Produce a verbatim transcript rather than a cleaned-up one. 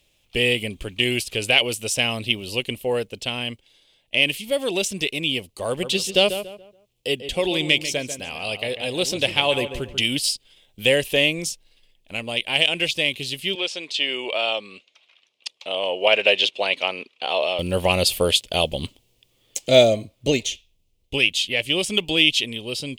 big and produced because that was the sound he was looking for at the time. And if you've ever listened to any of Garbage's stuff, stuff, it, it totally makes, makes sense, sense now. now. Like I, I, I listen to how they produce their things, and I'm like, I understand because if you listen to, um, oh, why did I just blank on uh, Nirvana's first album? Um, Bleach. Bleach. Yeah, if you listen to Bleach and you listen